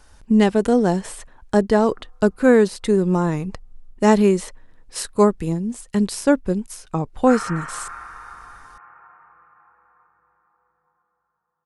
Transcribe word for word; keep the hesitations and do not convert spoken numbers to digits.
Nevertheless, a doubt occurs to the mind, that is, scorpions and serpents are poisonous.